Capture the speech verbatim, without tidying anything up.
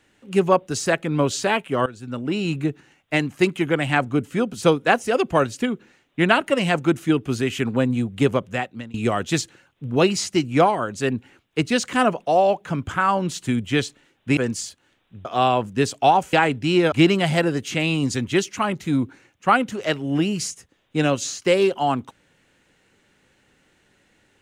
give up the second most sack yards in the league and think you're going to have good field. So that's the other part is, too, you're not going to have good field position when you give up that many yards, just wasted yards. And it just kind of all compounds to just the defense of this off the idea of getting ahead of the chains and just trying to trying to at least, you know, stay on